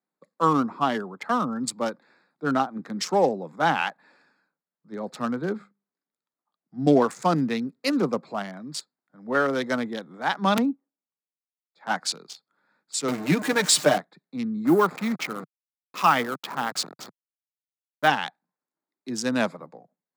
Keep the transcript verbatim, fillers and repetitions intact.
earn higher returns, but they're not in control of that. The alternative, more funding into the plans. And where are they going to get that money? Taxes. So you can expect in your future higher taxes. That is inevitable.